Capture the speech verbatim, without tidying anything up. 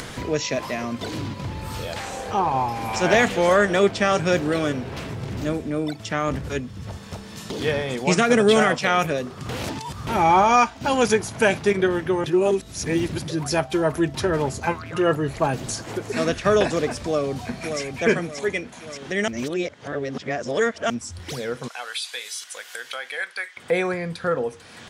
was shut down. Yeah. Aww. So therefore, no childhood ruin. No, no childhood. Yay! He's not gonna ruin childhood. our childhood. Ah, I was expecting to go to all save missions after every turtles, after every fight. No, the turtles would explode. explode. They're from freaking. They're not alien or with guys older. They were from outer space. It's like they're gigantic alien turtles.